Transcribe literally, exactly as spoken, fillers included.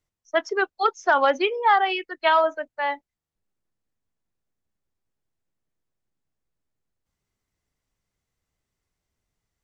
सच में कुछ समझ ही नहीं आ रहा ये तो क्या हो सकता है।